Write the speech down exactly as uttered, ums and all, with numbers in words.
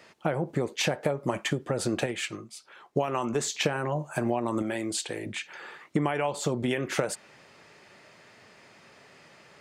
I hope you'll check out my two presentations, one on this channel and one on the main stage. You might also be interested